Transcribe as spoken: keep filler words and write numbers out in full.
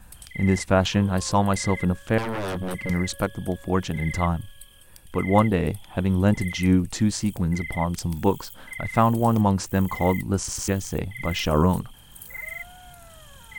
In this fashion, I saw myself in a fair way of making a respectable fortune in time. But one day, having lent a Jew two sequins upon some books, I found one amongst them called Le Siège by Charon.